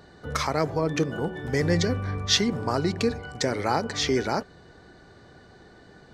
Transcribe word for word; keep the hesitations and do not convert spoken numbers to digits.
খারাপ হওয়ার জন্য ম্যানেজার সেই মালিকের যা রাগ সেই রাগ